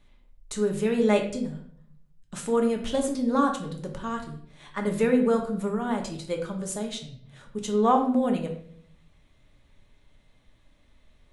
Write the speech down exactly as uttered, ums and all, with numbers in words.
to a very late dinner, affording a pleasant enlargement of the party and a very welcome variety to their conversation, which a long morning